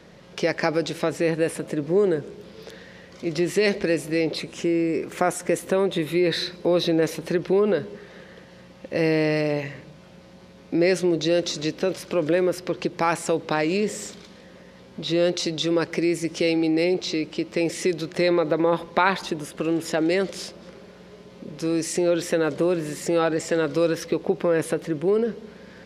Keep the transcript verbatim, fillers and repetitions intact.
que acaba de fazer dessa tribuna e dizer, presidente, que faço questão de vir hoje nessa tribuna, é, mesmo diante de tantos problemas por que passa o país, diante de uma crise que é iminente e que tem sido tema da maior parte dos pronunciamentos dos senhores senadores e senhoras senadoras que ocupam essa tribuna,